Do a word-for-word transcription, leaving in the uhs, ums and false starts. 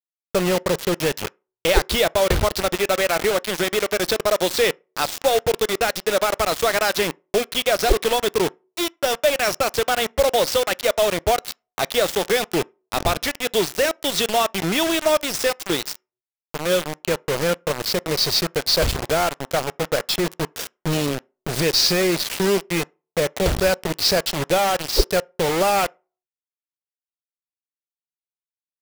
caminhão para o seu dia a dia. É aqui a Power Import na Avenida Beira Rio, aqui em Joinville, oferecendo para você a sua oportunidade de levar para a sua garagem um Giga zero quilômetro. E também nesta semana em promoção aqui a Power Import, aqui a Sovento, a partir de duzentos e nove mil e novecentos. O mesmo que a Sovento, para você que necessita de sete lugares, um carro competitivo, um V seis, S U V, é, completo de sete lugares, teto solar,